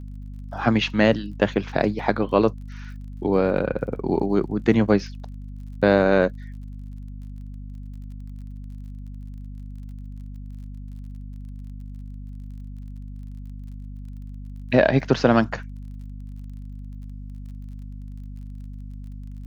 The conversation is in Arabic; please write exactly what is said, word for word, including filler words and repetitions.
محامي شمال داخل في اي حاجه غلط، و... و... والدنيا بايظه. ف... هيكتور سلامانكا.